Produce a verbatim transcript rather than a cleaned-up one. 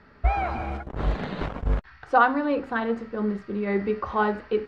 So I'm really excited to film this video because it's